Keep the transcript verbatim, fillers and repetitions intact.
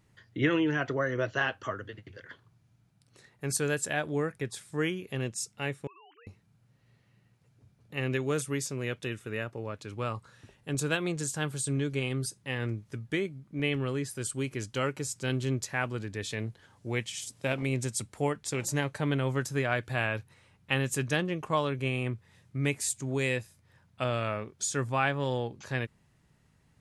You don't even have to worry about that part of it either. And so that's at work. It's free, and it's iPhone. And it was recently updated for the Apple Watch as well. And so that means it's time for some new games. And the big name release this week is Darkest Dungeon Tablet Edition, which that means it's a port, so it's now coming over to the iPad. And it's a dungeon crawler game mixed with a survival kind of